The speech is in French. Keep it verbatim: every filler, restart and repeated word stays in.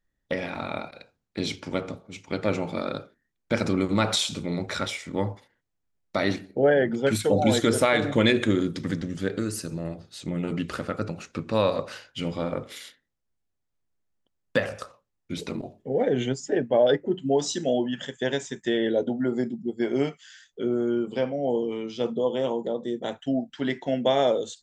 Et, euh, et je pourrais pas. Je pourrais pas, genre, euh, perdre le match devant mon crash, tu vois. Bah, il- Ouais, plus, en exactement, plus que ça, il exactement. connaît que W W E, c'est mon, c'est mon hobby préféré, donc je peux pas, genre, euh, perdre, justement. Ouais, je sais. Bah, écoute, moi aussi, mon hobby préféré, c'était la W W E. Euh, vraiment, euh, j'adorais regarder bah, tous tous les combats. euh,